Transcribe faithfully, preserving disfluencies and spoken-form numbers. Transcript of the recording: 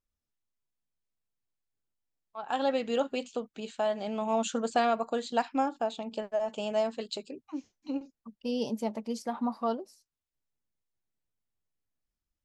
اغلب اللي بيروح بيطلب بيف لانه هو مشهور، بس انا ما باكلش لحمه، فعشان كده هتلاقيني دايما في التشيكن. اوكي، انتي ما بتاكليش لحمة خالص؟